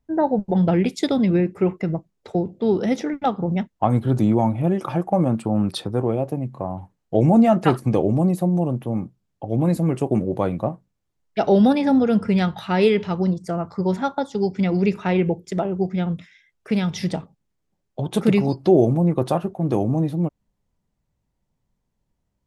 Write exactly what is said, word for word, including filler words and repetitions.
한다고 막 난리치더니 왜 그렇게 막 더 또 해주려 그러냐? 아니, 그래도 이왕 할, 할 거면 좀 제대로 해야 되니까. 어머니한테, 야, 근데 어머니 선물은 좀, 어머니 선물 조금 오바인가? 야, 어머니 선물은 그냥 과일 바구니 있잖아. 그거 사가지고 그냥 우리 과일 먹지 말고 그냥, 그냥 주자. 어차피 그리고, 그거 또 어머니가 자를 건데 어머니 선물